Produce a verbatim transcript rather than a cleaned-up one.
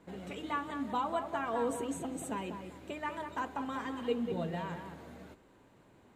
Kailangan bawat tao sa isang side, kailangan tatamaan nila yung bola.